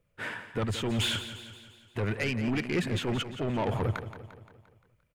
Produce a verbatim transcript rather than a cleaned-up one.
dat het soms dat het één moeilijk is en soms onmogelijk.